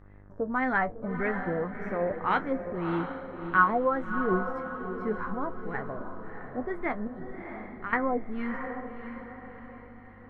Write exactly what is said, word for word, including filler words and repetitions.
of my life in Brazil, so obviously I was used to hot weather. What does that mean? I was used